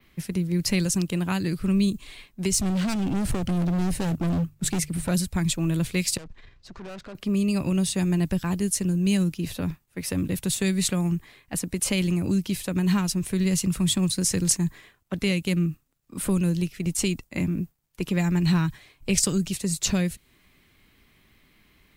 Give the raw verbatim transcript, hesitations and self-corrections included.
fordi vi jo taler sådan generel økonomi. Hvis man har nogle udfordringer, der medfører, at man måske skal på førtidspension eller flexjob, så kunne det også godt give mening at undersøge, om man er berettiget til noget mere udgifter, for eksempel efter serviceloven, altså betaling af udgifter, man har som følge af sin funktionsnedsættelse, og derigennem få noget likviditet. Det kan være, at man har ekstra udgifter til tøj.